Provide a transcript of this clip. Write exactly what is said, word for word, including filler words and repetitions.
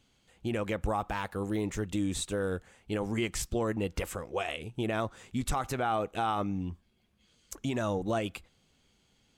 you know, get brought back or reintroduced or, you know, re-explored in a different way. You know, you talked about, um, you know, like